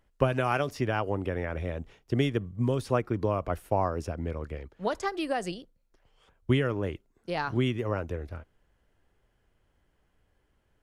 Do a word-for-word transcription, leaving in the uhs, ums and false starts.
But no, I don't see that one getting out of hand. To me, the most likely blowout by far is that middle game. What time do you guys eat? We are late. Yeah. We eat around dinner time.